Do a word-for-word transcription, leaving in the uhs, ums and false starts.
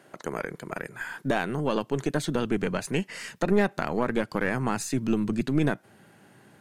kemarin-kemarin. Dan walaupun kita sudah lebih bebas nih, ternyata warga Korea masih belum begitu minat